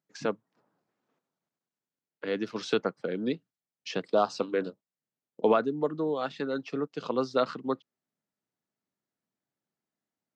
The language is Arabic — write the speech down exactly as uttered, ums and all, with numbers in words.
تكسب، هي دي فرصتك فاهمني، مش هتلاقي أحسن منها. وبعدين برضه عشان أنشيلوتي خلاص ده آخر ماتش